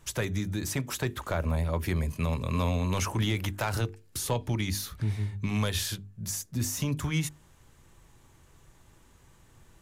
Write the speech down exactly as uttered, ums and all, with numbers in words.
gostei de, de, sempre gostei de tocar, não é? Obviamente, não, não, não escolhi a guitarra só por isso, uhum. mas de, de, sinto isso.